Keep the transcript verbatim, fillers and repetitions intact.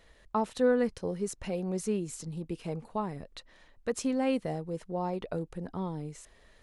After a little his pain was eased and he became quiet, but he lay there with wide open eyes.